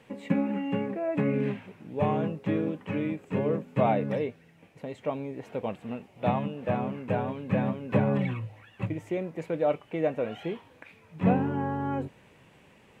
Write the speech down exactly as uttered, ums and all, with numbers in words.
One, two, three, four, five है यसमा strong music यस्तो गर्छ म down down down down down फेरि सेम त्यसपछि अर्को के जान्छ भनेपछि